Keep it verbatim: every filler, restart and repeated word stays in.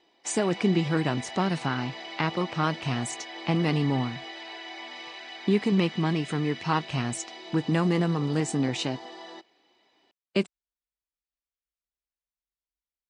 so it can be heard on Spotify, Apple Podcast, and many more. You can make money from your podcast with no minimum listenership.